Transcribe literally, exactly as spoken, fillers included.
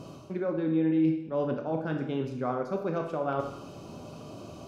to be able to do in Unity, relevant to all kinds of games and genres. Hopefully helps y'all out.